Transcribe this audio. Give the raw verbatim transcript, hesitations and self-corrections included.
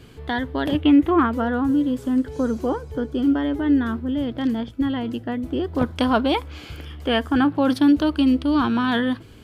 তারপরে কিন্তু আবারও আমি রিসেন্ড করব। তো তিনবার এবার না হলে এটা ন্যাশনাল আইডি কার্ড দিয়ে করতে হবে। তো এখনও পর্যন্ত কিন্তু আমার